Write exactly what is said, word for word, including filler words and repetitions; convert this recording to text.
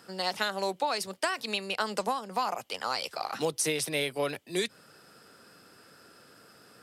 että hän haluaa pois, mutta tääkin Mimmi antoi vaan vartin aikaa. Mut siis niin kun nyt